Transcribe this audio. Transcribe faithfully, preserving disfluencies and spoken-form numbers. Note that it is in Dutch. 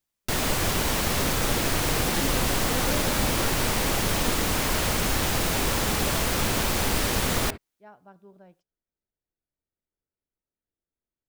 Ja, waardoor dat ik